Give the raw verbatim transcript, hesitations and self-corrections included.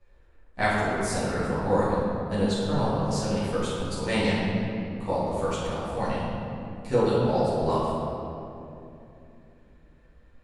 Afterwards Senator from Oregon, and as colonel of the seventy-first Pennsylvania, called the first California, killed at Ball's Bluff.